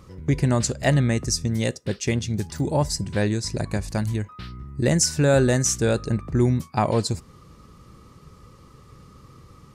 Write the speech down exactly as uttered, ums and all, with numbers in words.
We can also animate this vignette by changing the two offset values like I've done here. Lens flare, lens dirt and bloom are also